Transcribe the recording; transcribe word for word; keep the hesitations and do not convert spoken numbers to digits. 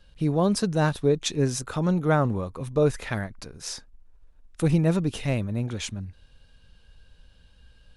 He wanted that which is the common groundwork of both characters, for he never became an Englishman.